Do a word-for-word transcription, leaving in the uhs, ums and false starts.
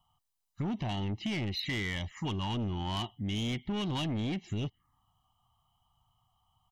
汝等见是富楼挪弥多罗尼子